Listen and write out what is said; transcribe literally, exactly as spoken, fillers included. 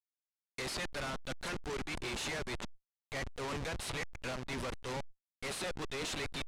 ਇਸੇ ਤਰ੍ਹਾਂ ਦੱਖਣ ਪੂਰਬੀ ਏਸ਼ੀਆ ਵਿੱਚ ਕੈਂਟੋਨਗਨ ਸਲਿਟ ਡਰਮ ਦੀ ਵਰਤੋਂ ਇਸੇ ਉਦੇਸ਼ ਲਈ